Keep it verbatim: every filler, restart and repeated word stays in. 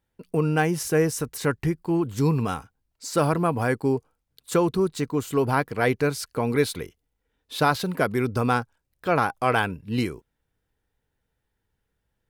उन्नाइस सय सतसट्ठीको जुनमा सहरमा भएको चौथो चेकोस्लोभाक राइटर्स कङ्ग्रेसले शासनका विरुद्धमा कडा अडान लियो।